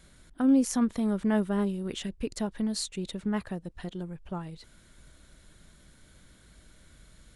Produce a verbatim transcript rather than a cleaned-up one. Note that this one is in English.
"Only something of no value which I picked up in a street of Mecca," the peddler replied.